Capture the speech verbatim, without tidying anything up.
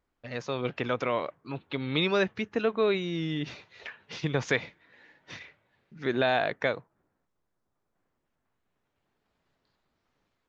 Eso, porque el otro, que un mínimo despiste, loco, y, y no sé, la cago.